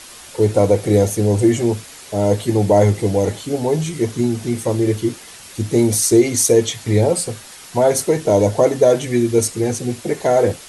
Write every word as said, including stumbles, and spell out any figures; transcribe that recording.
Coitada da criança. Eu vejo ah, aqui no bairro que eu moro aqui, um monte de. Tem, tem família aqui que tem seis, sete crianças, mas, coitada, a qualidade de vida das crianças é muito precária.